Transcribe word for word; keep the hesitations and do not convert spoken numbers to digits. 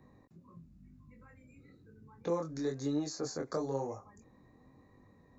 торт для дениса соколова